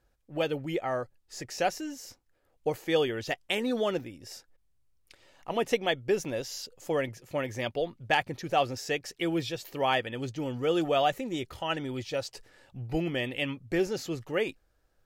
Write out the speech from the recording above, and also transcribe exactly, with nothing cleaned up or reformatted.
whether we are successes or failures at any one of these. I'm going to take my business for an, for an example. Back in two thousand six, it was just thriving. It was doing really well. I think the economy was just booming and business was great.